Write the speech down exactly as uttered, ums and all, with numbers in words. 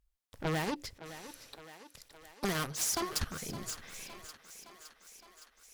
Right? Now, sometimes